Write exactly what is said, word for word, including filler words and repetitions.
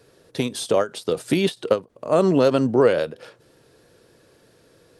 starts the Feast of Unleavened Bread.